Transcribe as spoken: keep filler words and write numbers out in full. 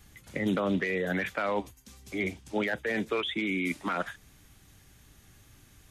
en donde han estado muy atentos y más